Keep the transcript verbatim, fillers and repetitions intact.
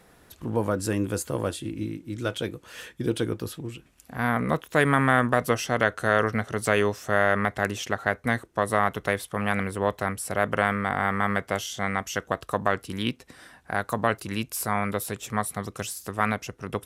spróbować zainwestować i, i, i dlaczego i do czego to służy? No tutaj mamy bardzo szereg różnych rodzajów metali szlachetnych. Poza tutaj wspomnianym złotem, srebrem mamy też na przykład kobalt i lit. Kobalt i lit są dosyć mocno wykorzystywane przy produkcji